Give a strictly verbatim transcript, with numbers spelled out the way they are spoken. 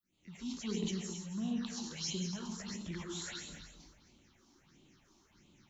Видео восемнадцать плюс.